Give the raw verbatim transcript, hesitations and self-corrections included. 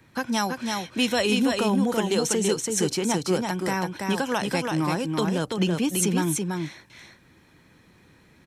khác nhau. Khác nhau. Vì vậy, Vì nhu vậy cầu mua vật liệu xây dựng, sửa chữa nhà cửa tăng cao như các loại gạch, ngói, tôn lợp, đinh vít, xi măng.